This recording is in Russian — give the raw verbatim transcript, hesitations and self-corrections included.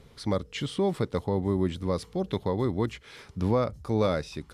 смарт-часов. Это Huawei Watch два Sport и Huawei Watch два Classic.